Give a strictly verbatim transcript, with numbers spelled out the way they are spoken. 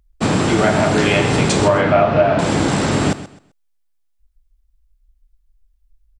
You won't have really anything to worry about there.